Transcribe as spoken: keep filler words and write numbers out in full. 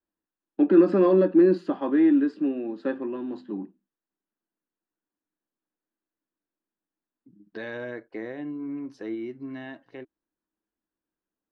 ممكن مثلا اقول لك مين الصحابي اللي اسمه سيف الله المسلول. ده كان سيدنا خالد.